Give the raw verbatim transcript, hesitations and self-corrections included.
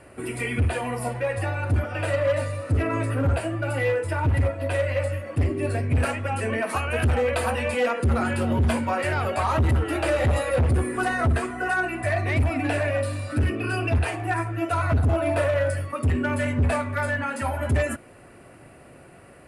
ਕਈ ਬਚਾਉਣ ਸੱਭਿਆਚਾਰ ਟੁੱਟ ਗਏ ਜਿਹੜਾ ਖੜਾ ਦਿੰਦਾ ਏ ਵਿਚਾਰੇ ਉੱਠ ਗਏ ਇੰਜ ਲੱਗੇ ਰੱਬ ਜਿਵੇਂ ਹੱਥ ਖੜੇ ਖੜ ਗਏ ਆਪਣਾ ਜਦੋਂ ਪਾਇਆ ਬਾਹਰ ਉੱਠ ਗਏ ਚੁੱਪਲੇ ਪੁੱਤਰਾਂ ਦੀ ਬੇਦੀ ਹੁੰਦੇ ਲੀਡਰਾਂ ਦੇ ਇੱਥੇ ਹੱਕਦਾਰ ਹੋਣਗੇ ਉਹ ਜਿਨ੍ਹਾਂ ਦੇ ਜਵਾਕਾਂ ਦੇ ਨਾ ਜਾਣ ਤੇ